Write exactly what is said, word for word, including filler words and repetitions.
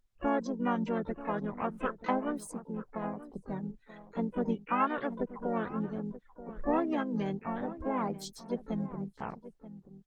Gods of Manjor the Cardinal are forever seeking fault with them, and for the honor of the corps even, the poor young men are obliged to defend themselves.